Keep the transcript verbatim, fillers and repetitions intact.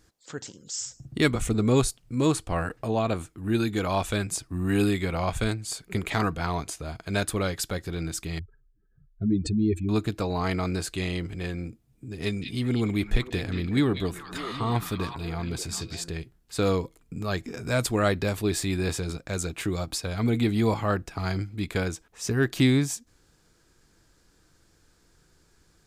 for teams. Yeah, but for the most most part, a lot of really good offense, really good offense can counterbalance that, and that's what I expected in this game. I mean, to me, if you look at the line on this game, and in, and even when we picked it, I mean, we were both confidently on Mississippi State. So, like, that's where I definitely see this as as a true upset. I'm going to give you a hard time because Syracuse,